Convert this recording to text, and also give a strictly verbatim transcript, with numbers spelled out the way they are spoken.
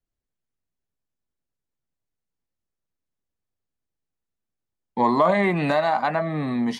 والله ان انا انا مش